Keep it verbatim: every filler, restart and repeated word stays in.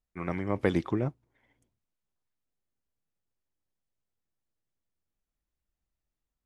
en una misma película.